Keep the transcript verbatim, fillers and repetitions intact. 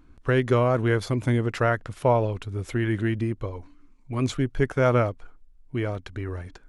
Pray God we have something of a track to follow to the Three Degree Depot. Once we pick that up, we ought to be right.